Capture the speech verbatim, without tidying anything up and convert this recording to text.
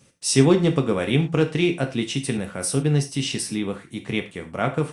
Сегодня поговорим про три отличительных особенности счастливых и крепких браков